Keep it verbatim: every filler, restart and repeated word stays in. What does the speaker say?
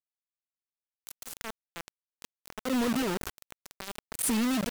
ಮೊದಲು